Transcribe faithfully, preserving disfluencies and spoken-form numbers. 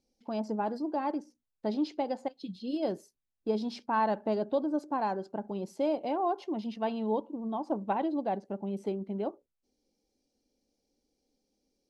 conhece vários lugares. Se a gente pega sete dias e a gente para, pega todas as paradas para conhecer, é ótimo. A gente vai em outro, nossa, vários lugares para conhecer, entendeu?